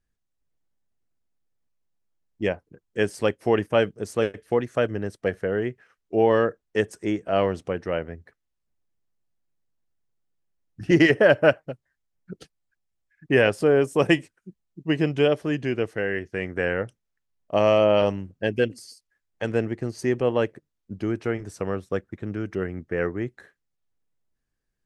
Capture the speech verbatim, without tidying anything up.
Yeah, it's like forty-five, it's like forty-five minutes by ferry, or it's eight hours by driving. Yeah. Yeah, so it's like we can definitely do the ferry thing there. Um, and then s- and then we can see about like do it during the summers, like we can do it during Bear Week.